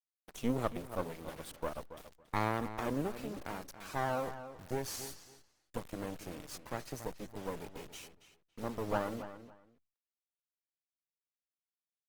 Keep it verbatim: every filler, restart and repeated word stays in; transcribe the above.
you have been covering that as well. Um, I'm looking at how this documentary scratches the people where they itch. Number one,